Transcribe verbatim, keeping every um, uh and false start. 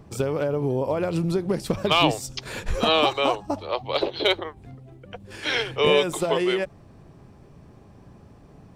Era boa. Olha, ajuda-me como é que tu faz não. isso. Não, não, não. Essa aí é...